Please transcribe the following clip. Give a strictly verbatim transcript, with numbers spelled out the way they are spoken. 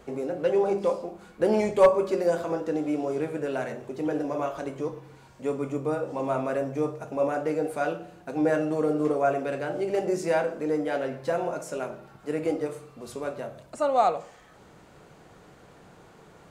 bi nag dañu may topp dañu ñuy topp ci li nga xamante ni bii mooy revue de l'arène ku ci mel ni Mama Khady Diop Diop Juba Mama Marème Diop ak Mama Degen Fall ak mère Ndoura Ndoura Wali Mbergane ñu ngi leen di ziar di leen ñaanal jàmm ak salaam jërë ngeen jëf ba suba ak jàmm. Assane Waalo